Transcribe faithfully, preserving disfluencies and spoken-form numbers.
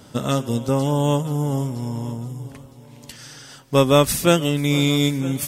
أقدار ووفقني